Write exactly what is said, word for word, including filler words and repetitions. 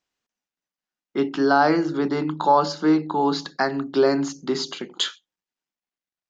It lies within Causeway Coast and Glens District.